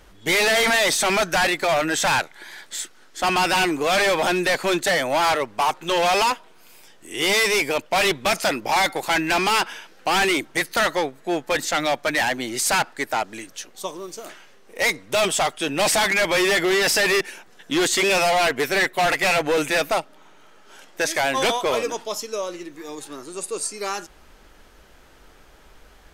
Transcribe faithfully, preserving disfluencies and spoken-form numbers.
बेलैमै समझदारीको अनुसार समाधान गर्यो भनेदेखि चाहिँ उहाँहरू बाँच्नु होला। यदि परिवर्तन भएको खण्डमा पानी भित्रको कुपनसँग पनि हामी हिसाब किताब लिन्छौँ। सक्नुहुन्छ? एकदम सक्छु। नसक्ने भइदिएको यसरी यो सिंहदरबार भित्रै कड्केर बोल्थे त, त्यसकारण ढुक्क हो। अहिले म पछिल्लो अलिकति उसमा छु, जस्तो सिराज